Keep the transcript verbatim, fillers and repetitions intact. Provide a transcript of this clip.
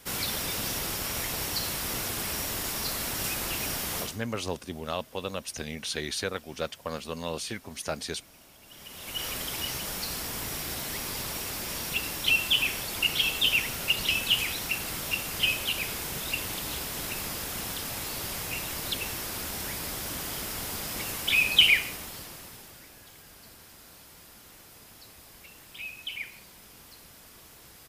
Els membres del tribunal poden abstenir-se i ser recusats quan es donen les circumstàncies.